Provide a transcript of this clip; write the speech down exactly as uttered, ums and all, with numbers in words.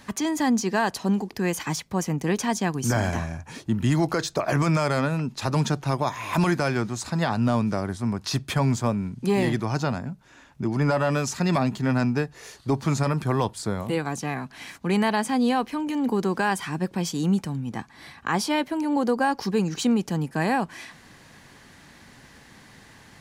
갖은 산지가 전 국토의 사십 퍼센트를 차지하고 있습니다. 네. 이 미국같이 넓은 나라는 자동차 타고 아무리 달려도 산이 안 나온다. 그래서 뭐 지평선 예. 얘기도 하잖아요. 근데 우리나라는 산이 많기는 한데 높은 산은 별로 없어요. 네, 맞아요. 우리나라 산이요 평균 고도가 사백팔십이 미터입니다. 아시아의 평균 고도가 구백육십 미터니까요.